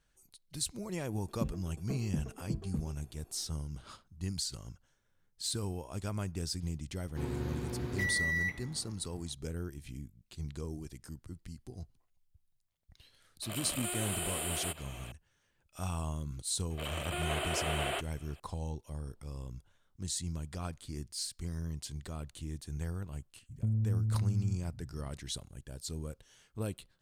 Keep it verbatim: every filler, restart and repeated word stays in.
This morning I woke up, I'm like, man, I do want to get some dim sum. So I got my designated driver and I want to get some dim sum. And dim sum's always better if you can go with a group of people. So this weekend the Butlers are gone. Um, so I had my designated driver call our, um, let me see, my godkids' parents and godkids, and they were like, they were cleaning out the garage or something like that. So what, like,